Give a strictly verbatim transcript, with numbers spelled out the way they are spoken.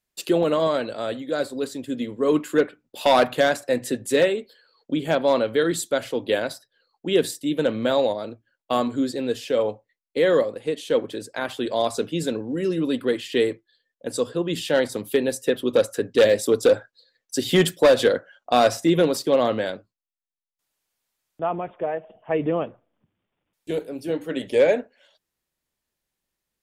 What's going on? Uh, you guys are listening to the Road Trip Podcast, and today we have on a very special guest. We have Stephen Amell on, um, who's in the show Arrow, the hit show, which is actually awesome. He's in really, really great shape, and so he'll be sharing some fitness tips with us today. So it's a it's a huge pleasure. Uh, Stephen, what's going on, man? Not much, guys. How you doing? I'm doing pretty good.